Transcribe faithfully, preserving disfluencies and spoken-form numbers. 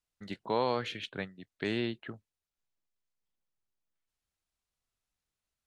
de costas, treino de peito.